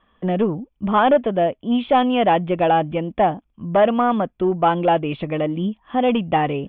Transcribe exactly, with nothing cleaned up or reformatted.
ಜನರು ಭಾರತದ ಈಶಾನ್ಯ ರಾಜ್ಯಗಳಾದ್ಯಂತ ಬರ್ಮಾ ಮತ್ತು ಬಾಂಗ್ಲಾದೇಶಗಳಲ್ಲಿ ಹರಡಿದ್ದಾರೆ.